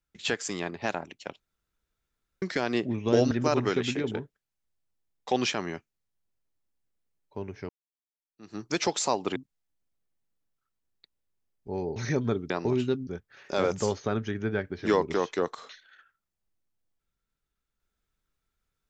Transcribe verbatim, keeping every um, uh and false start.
Çıkacaksın yani her halükarda. Çünkü hani Uzaylı gibi bomblar böyle konuşabiliyor şeyleri. mu? Konuşamıyor. Konuşuyor. Hı hı. Ve çok saldırıyor O yanlar bir de. O yanlar. yüzden de yani Evet. dostane bir şekilde Yok yaklaşamıyoruz. yok yok.